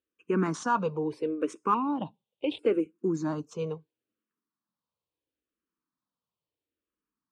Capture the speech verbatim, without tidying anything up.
Ja mēs abi būsim bez pāra, es tevi uzaicinu.